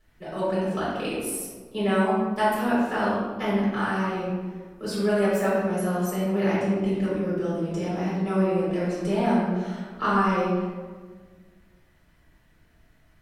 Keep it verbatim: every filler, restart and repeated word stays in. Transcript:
To open the floodgates, you know? That's how it felt, and I was really upset with myself saying, "Wait, I didn't think that we were building a dam. I had no idea that there was a dam." I